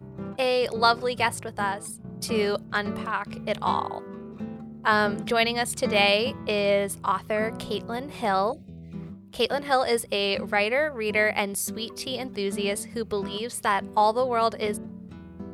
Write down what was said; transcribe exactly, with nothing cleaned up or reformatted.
a lovely guest with us to unpack it all. Um, joining us today is author Caitlin Hill. Caitlin Hill is a writer, reader, and sweet tea enthusiast who believes that all the world is